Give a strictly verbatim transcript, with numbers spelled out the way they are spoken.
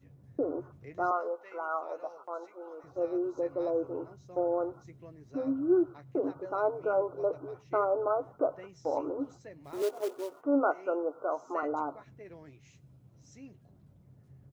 Flower, the haunting, heavy, desolating spawn. Do you think that I'm going to let you shine my steps for me? You're taking too much on yourself, my lad.